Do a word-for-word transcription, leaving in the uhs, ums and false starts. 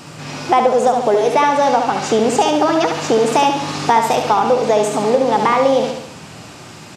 Và độ rộng của lưỡi dao rơi vào khoảng chín xăng ti mét các bác nhé, chín xăng ti mét, và sẽ có độ dày sống lưng là ba li.